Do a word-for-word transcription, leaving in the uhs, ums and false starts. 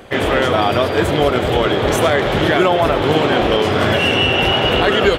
Nah, no, it's more than forty. It's like, you don't want to ruin it, though, man. I give you a